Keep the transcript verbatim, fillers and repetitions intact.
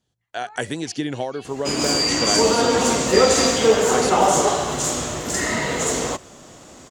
I think it's getting harder for running backs, but I also think